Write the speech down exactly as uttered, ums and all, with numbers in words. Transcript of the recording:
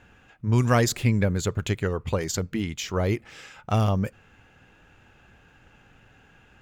Moonrise Kingdom is a particular place, a beach, right? Um,